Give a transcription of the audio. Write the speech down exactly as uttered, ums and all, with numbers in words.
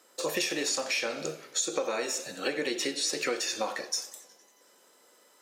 officially sanctioned, supervised and regulated securities market.